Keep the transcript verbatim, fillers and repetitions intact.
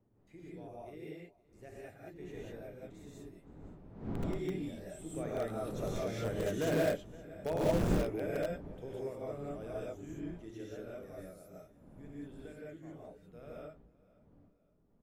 Fil-vahi zəhləfli peşələrdən birisidir. Yer ilə su qaynaqlarına aşağı gəllər, bazıları torpaqlardan ayaq üzü gecələr ayaqda, gündüzlər gün altında